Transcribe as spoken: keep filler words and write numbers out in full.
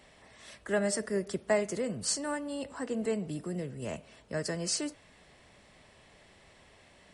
그러면서 그 깃발들은 신원이 확인된 미군을 위해 여전히 실